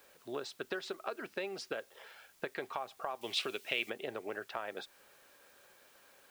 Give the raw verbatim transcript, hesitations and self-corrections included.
list. But there's some other things that, that can cause problems for the pavement in the wintertime.